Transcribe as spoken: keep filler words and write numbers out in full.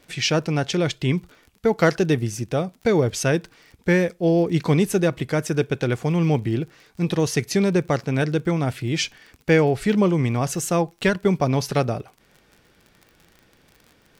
afișat în același timp pe o carte de vizită, pe website, pe o iconiță de aplicație de pe telefonul mobil, într-o secțiune de parteneri de pe un afiș, pe o firmă luminoasă sau chiar pe un panou stradal.